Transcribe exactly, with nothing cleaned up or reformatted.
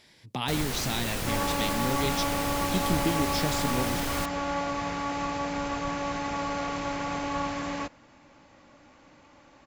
by your side at Harris Bank Mortgage. He can be your trusted mortgage.